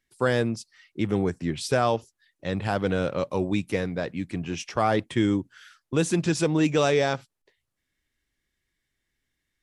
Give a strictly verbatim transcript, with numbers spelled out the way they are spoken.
friends, even with yourself, and having a, a weekend that you can just try to listen to some Legal A F,